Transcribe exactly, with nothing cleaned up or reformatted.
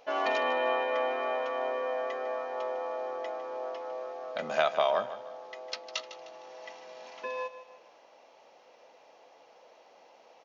And the half hour.